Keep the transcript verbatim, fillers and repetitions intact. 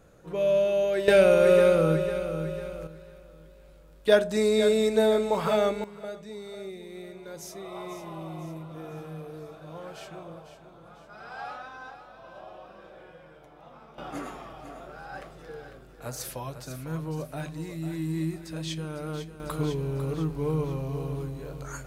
باید گر دین محمدی نصیب ما شد، از فاطمه و علی تشکر باید.